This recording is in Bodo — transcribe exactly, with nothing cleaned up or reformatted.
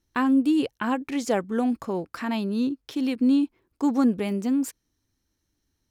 आं दि आर्थ रिजार्व लंखौ खानायनि खिलिबनि गुबुन ब्रेन्डजों